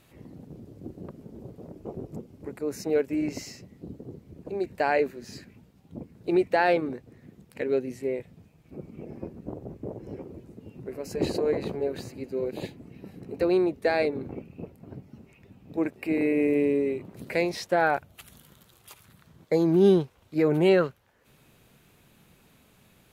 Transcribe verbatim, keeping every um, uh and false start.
Porque o Senhor diz, imitai-vos, imitai-me, quero eu dizer. Porque vocês sois meus seguidores. Então imitai-me. Porque quem está em mim e eu nele,